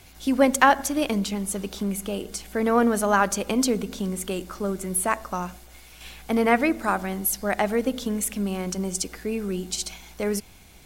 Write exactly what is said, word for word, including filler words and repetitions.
He went up to the entrance of the king's gate, for no one was allowed to enter the king's gate clothed in sackcloth. And in every province, wherever the king's command and his decree reached, there was